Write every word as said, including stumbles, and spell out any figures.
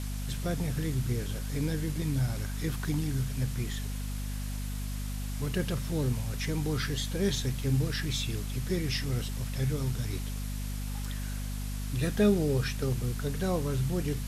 в исповедных ликбезах, и на вебинарах, и в книгах написано. Вот эта формула. Чем больше стресса, тем больше сил. Теперь еще раз повторю алгоритм. Для того, чтобы, когда у вас будет